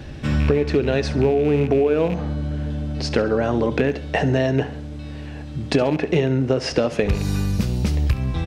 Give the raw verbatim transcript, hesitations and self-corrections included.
Bring it to a nice rolling boil, stir it around a little bit, and then dump in the stuffing.